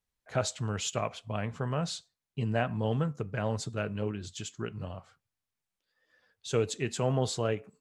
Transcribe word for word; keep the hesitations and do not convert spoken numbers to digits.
customer stops buying from us, in that moment, the balance of that note is just written off. So it's it's almost like